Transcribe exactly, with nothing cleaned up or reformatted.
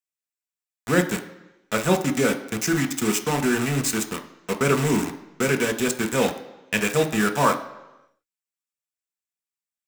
Granted, a healthy gut contributes to a stronger immune system, a better mood, better digestive health, and a healthier heart.